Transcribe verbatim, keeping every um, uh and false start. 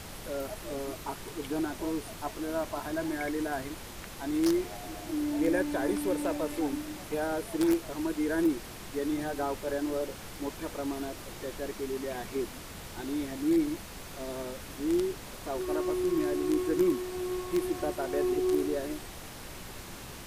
जनआक्रोश आपल्याला पाहायला मिळालेला आहे आणि गेल्या चाळीस वर्षापासून या श्री अहमद इराणी यांनी ह्या गावकऱ्यांवर मोठ्या प्रमाणात अत्याचार केलेले आहेत आणि ह्यांनी ही सावकारापासून मिळालेली जमीन ती सुद्धा ताब्यात घेतलेली आहे।